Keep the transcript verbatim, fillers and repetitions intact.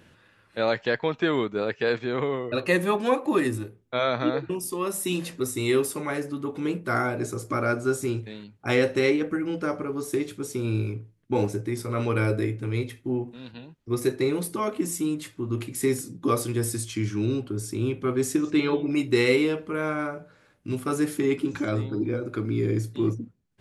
Ela quer conteúdo, ela quer ver o. Ela quer ver alguma coisa. E eu Aham, não sou assim, tipo assim, eu sou mais do documentário, essas paradas assim. sim. Aí até ia perguntar pra você, tipo assim, bom, você tem sua namorada aí também, tipo, Uhum. você tem uns toques, assim, tipo, do que que vocês gostam de assistir junto, assim, pra ver se eu tenho Sim, alguma ideia pra não fazer feio aqui em casa, tá sim. ligado? Com a minha En- esposa.